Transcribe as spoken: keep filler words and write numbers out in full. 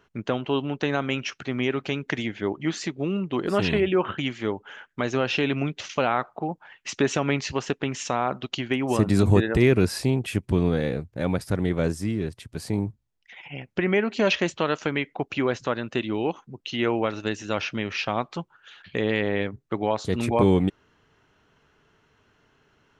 Então todo mundo tem na mente o primeiro que é incrível. E o segundo, eu não achei Sim. ele horrível, mas eu achei ele muito fraco, especialmente se você pensar do que veio Você diz antes, o entendeu? roteiro, assim, tipo, é, é uma história meio vazia, tipo assim? Primeiro que eu acho que a história foi meio que copiou a história anterior, o que eu às vezes acho meio chato. É, eu Que gosto, é não gosto. tipo